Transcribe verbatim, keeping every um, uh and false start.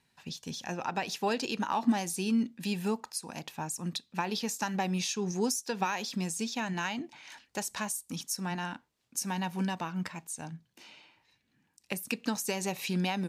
wichtig. Also, aber ich wollte eben auch mal sehen, wie wirkt so etwas. Und weil ich es dann bei Michaud wusste, war ich mir sicher, nein, das passt nicht zu meiner, zu meiner wunderbaren Katze. Es gibt noch sehr, sehr viel mehr